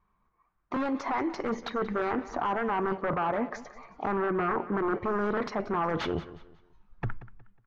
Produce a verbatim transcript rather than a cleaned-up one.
The intent is to advance autonomic robotics and remote manipulator technology.